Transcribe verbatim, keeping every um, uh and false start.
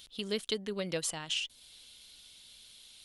He lifted the window sash.